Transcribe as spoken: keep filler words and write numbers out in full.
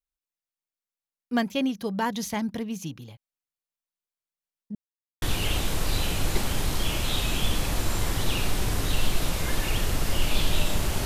Mantieni il tuo badge sempre visibile.